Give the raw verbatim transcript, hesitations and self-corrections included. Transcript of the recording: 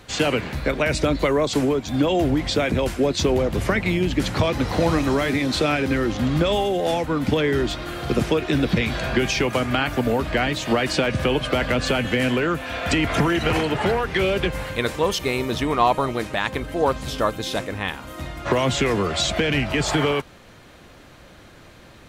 Seven. That last dunk by Russell Woods, no weak side help whatsoever. Frankie Hughes gets caught in the corner on the right-hand side, and there is no Auburn players with a foot in the paint. Good show by McLemore. Geis, right side Phillips, back outside Van Leer. Deep three, middle of the floor, good. In a close game, Mizzou and Auburn went back and forth to start the second half. Crossover, spinning, gets to the